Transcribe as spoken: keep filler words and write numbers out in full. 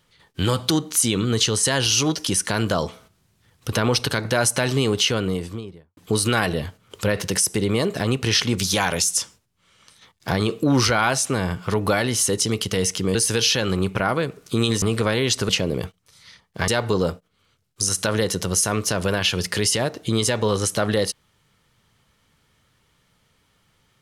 Но тут, Тим, начался жуткий скандал. Потому что когда остальные ученые в мире узнали про этот эксперимент, они пришли в ярость. Они ужасно ругались с этими китайскими. Вы совершенно неправы, и нельзя. Они говорили, что вы учеными. Нельзя было заставлять этого самца вынашивать крысят, и нельзя было заставлять